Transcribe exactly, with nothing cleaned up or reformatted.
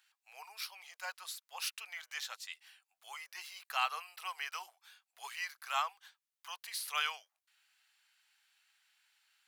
মনুসংহিতায় তো স্পষ্ট নির্দেশ আছে, বৈদেহী কাদন্ধ্র মেদৌ বহির্গ্রাম প্রতিশ্রয়ৌ।